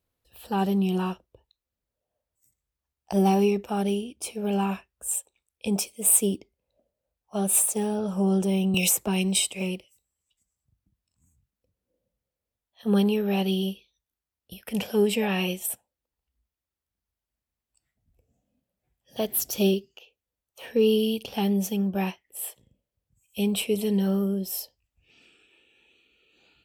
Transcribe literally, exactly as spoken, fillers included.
to flatten your lap. Allow your body to relax into the seat while still holding your spine straight. And when you're ready, you can close your eyes. Let's take three cleansing breaths in through the nose